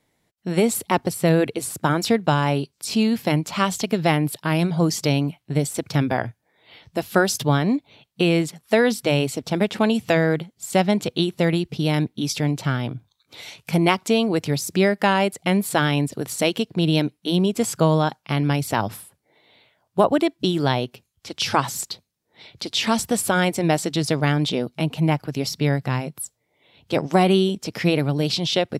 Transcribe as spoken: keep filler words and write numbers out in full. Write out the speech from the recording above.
This episode is sponsored by two fantastic events I am hosting this September. The first one is Thursday, September twenty-third, seven to eight thirty p.m. Eastern Time. Connecting with your spirit guides and signs with psychic medium Amy Descola and myself. What would it be like to trust? To trust the signs and messages around you and connect with your spirit guides. Get ready to create a relationship with